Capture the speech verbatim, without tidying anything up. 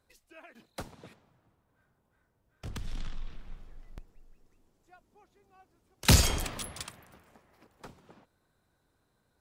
He's dead! They're pushing us.